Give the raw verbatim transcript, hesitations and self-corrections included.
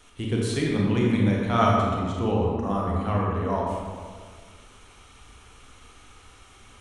He could see them leaving their cars at his door and driving hurriedly off.